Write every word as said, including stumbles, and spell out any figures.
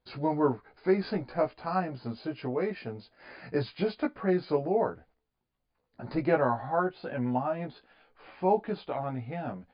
when we're facing tough times and situations is just to praise the Lord and to get our hearts and minds focused on Him